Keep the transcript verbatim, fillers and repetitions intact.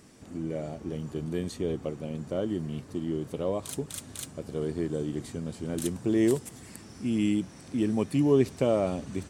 la, la Intendencia Departamental y el Ministerio de Trabajo a través de la Dirección Nacional de Empleo. Y, y el motivo de esta, de